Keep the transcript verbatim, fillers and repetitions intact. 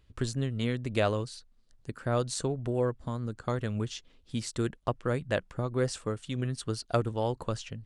The prisoner neared the gallows. The crowd so bore upon the cart in which he stood upright that progress for a few minutes was out of all question.